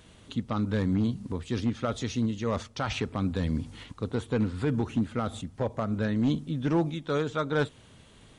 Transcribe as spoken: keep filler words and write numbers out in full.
pandemii, bo przecież inflacja się nie działa w czasie pandemii, tylko to jest ten wybuch inflacji po pandemii i drugi to jest agresja